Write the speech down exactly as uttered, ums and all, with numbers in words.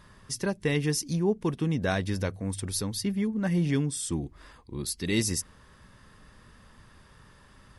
estratégias e oportunidades da construção civil na região sul. Os treze